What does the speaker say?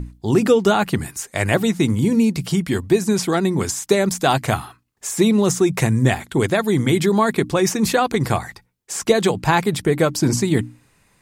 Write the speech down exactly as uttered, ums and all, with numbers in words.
legal documents, and everything you need to keep your business running with Stamps dot com. Seamlessly connect with every major marketplace and shopping cart. Schedule package pickups and see your